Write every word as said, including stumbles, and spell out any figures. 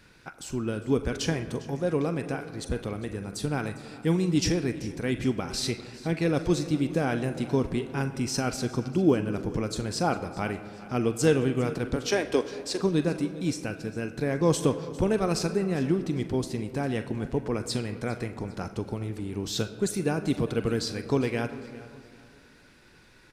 sul due per cento, ovvero la metà rispetto alla media nazionale, e un indice R T tra i più bassi. Anche la positività agli anticorpi anti-SARS-CoV due nella popolazione sarda, pari allo zero virgola tre per cento, secondo i dati Istat del tre agosto, poneva la Sardegna agli ultimi posti in Italia come popolazione entrata in contatto con il virus. Questi dati potrebbero essere collegati